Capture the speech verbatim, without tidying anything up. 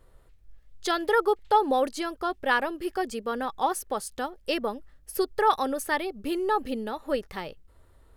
ଚନ୍ଦ୍ରଗୁପ୍ତ ମୌର୍ଯ୍ୟଙ୍କ ପ୍ରାରମ୍ଭିକ ଜୀବନ ଅସ୍ପଷ୍ଟ ଏବଂ ସୂତ୍ର ଅନୁସାରେ ଭିନ୍ନ ଭିନ୍ନ ହୋଇଥାଏ ।